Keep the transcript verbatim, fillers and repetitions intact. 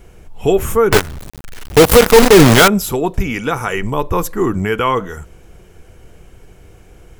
Hvorfor? Hvorfor kom ungen så tidlig hjem til skolen i dag?